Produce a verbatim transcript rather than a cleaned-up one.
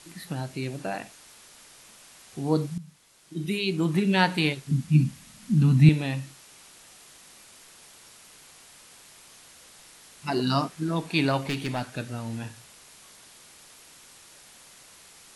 किसमें आती है पता है? वो दूधी दूधी में आती है, दूधी। दूधी में। हाँ, लौ, लौकी लौकी की बात कर रहा हूँ मैं।